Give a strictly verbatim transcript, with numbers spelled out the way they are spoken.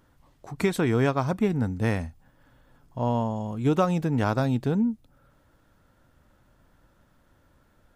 국회에서 여야가 합의했는데 어, 여당이든 야당이든